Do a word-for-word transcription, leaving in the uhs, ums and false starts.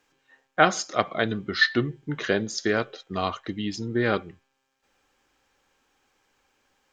erst ab einem bestimmten Grenzwert nachgewiesen werden.